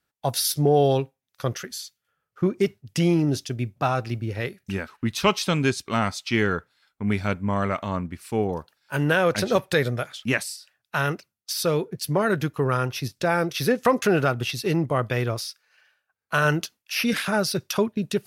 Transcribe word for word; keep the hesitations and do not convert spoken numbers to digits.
of small countries who it deems to be badly behaved. Yeah, we touched on this last year when we had Marla on before. And now it's and an she, update on that. Yes. And so it's Marla Dookeran. She's down, she's in, from Trinidad, but she's in Barbados. And she has a totally different